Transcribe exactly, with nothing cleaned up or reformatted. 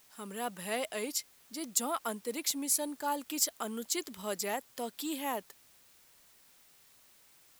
हमरा भय अछि जे जँ अन्तरिक्ष मिशन काल किछु अनुचित भऽ जाय तँ की होयत।